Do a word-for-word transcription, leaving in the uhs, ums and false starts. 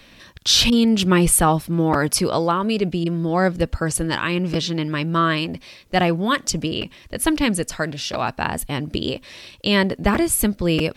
change myself more to allow me to be more of the person that I envision in my mind that I want to be, that sometimes it's hard to show up as and be. And that is simply